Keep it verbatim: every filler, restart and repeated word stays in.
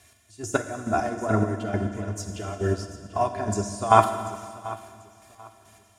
It's just like I'm, I want to wear jogging pants and joggers, all kinds of soft,